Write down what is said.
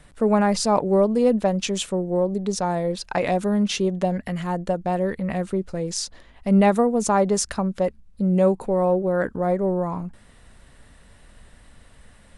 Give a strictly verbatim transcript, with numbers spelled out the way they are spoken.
For when I sought worldly adventures for worldly desires, I ever achieved them and had the better in every place. And never was I discomfit in no quarrel were it right or wrong.